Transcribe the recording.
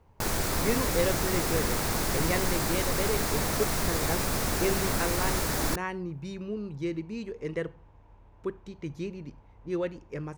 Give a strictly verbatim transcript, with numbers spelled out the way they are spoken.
biru erofere jodo e nyande jeeda bere e fottangal elni Allah nani bi mun jeedi bijo e der potti te jeedi di wadi e